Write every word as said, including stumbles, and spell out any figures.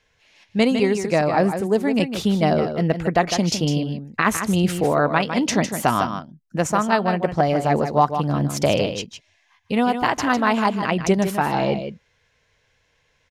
Many, Many years, years ago, ago, I was delivering, delivering a keynote, and the production, production team asked me for my entrance song, the song, the song I wanted to play as I was walking on stage. You know, you know at that time, I hadn't identified